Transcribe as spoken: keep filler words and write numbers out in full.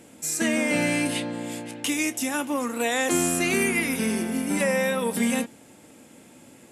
Sei que te aborrece, eu vim aqui